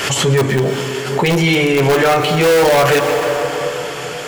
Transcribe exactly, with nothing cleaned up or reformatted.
studio più, quindi voglio anch'io avere